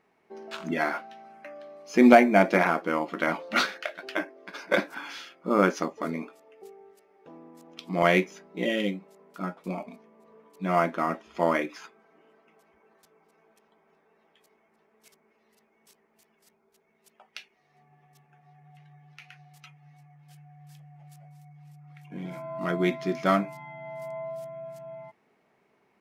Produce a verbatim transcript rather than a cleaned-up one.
Yeah. Seems like nothing happened over there. Oh, it's so funny. More eggs. Yay. Got one. Now I got four eggs. Yeah, my wheat is done.